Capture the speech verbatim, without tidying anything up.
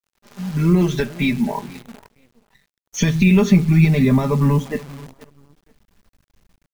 Blues de Piedmont. Su estilo se incluye en el llamado blues de